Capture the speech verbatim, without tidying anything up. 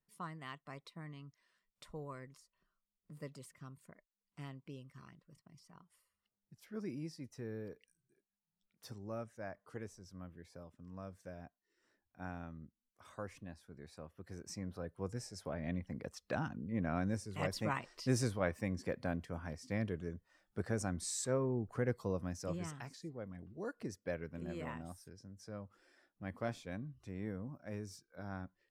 find that by turning towards the discomfort and being kind with myself. It's really easy to to love that criticism of yourself and love that um, harshness with yourself, because it seems like, well, this is why anything gets done, you know, and this is why That's right. this is why things get done to a high standard. And because I'm so critical of myself yes. is actually why my work is better than everyone yes. else's. And so my question to you is, uh,